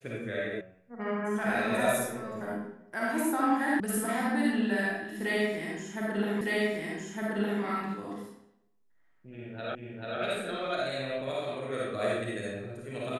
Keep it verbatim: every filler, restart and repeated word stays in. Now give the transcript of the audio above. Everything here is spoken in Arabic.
أمم، لا انا بحس انا بحس طعمه حلو، بس بحب ال- الفراخ، يعني مش بحب اللحمه يعني مش بحب اللحمه عندي خالص. مم، انا انا بحس ان هو لا، يعني يعتبر همبرجر ضعيف جدا. انت حتى في مطاعم